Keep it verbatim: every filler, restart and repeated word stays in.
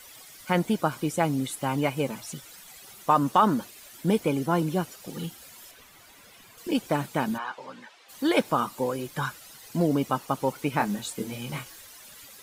Hän tipahti sängystään ja heräsi. Pam pam, meteli vain jatkui. Mitä tämä on? Lepakoita, muumipappa pohti hämmästyneenä.